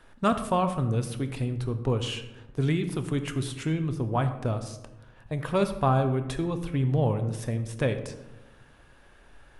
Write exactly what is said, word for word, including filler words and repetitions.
Not far from this we came to a bush, the leaves of which were strewn with a white dust, and close by were two or three more in the same state.